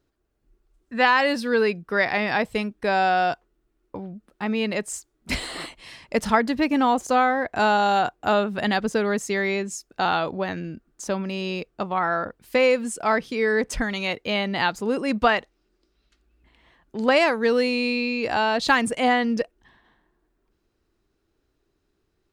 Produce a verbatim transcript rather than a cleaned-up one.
That is really great. I, I think, uh, I mean, it's it's hard to pick an all-star uh, of an episode or a series uh, when so many of our faves are here turning it in. Absolutely. But Leia really uh, shines. And